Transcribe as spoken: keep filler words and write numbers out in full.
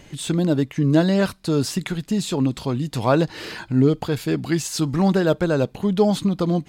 Une semaine avec une alerte sécurité sur notre littoral. Le préfet Brice Blondel appelle à la prudence, notamment